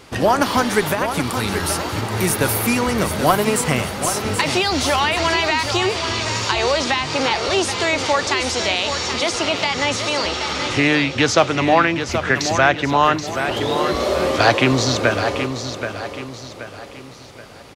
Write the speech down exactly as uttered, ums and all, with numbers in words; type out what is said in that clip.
one hundred vacuum cleaners is the feeling of one in his hands. I feel joy when I vacuum. I always vacuum at least three or four times a day just to get that nice feeling. He gets up in the morning, he kicks the vacuum on, vacuums his bed, vacuums his bed, vacuums his bed, vacuums his bed.